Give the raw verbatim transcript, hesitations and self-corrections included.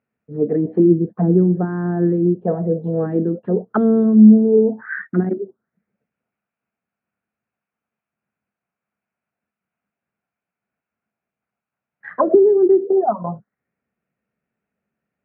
Vagrant de Stardew Valley, que é um joguinho idle que eu amo, mas o que que aconteceu?